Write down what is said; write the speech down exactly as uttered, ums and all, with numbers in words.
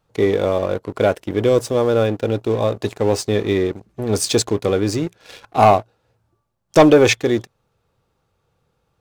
taky jako krátký video, co máme na internetu a teďka vlastně i s Českou televizí. A tam jde veškerý